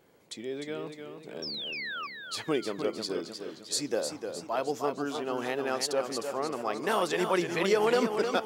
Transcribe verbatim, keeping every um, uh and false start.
two days ago, two days ago and, and somebody comes up and says, you see the, the Bible thumpers, you know, handing out stuff in the front? I'm like, no, is anybody videoing them?